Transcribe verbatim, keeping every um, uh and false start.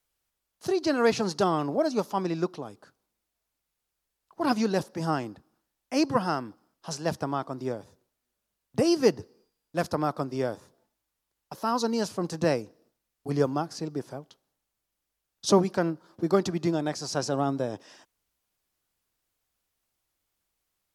Three generations down, what does your family look like? What have you left behind? Abraham has left a mark on the earth. David left a mark on the earth. A thousand years from today, will your mark still be felt? So we can, we're going to be doing an exercise around there.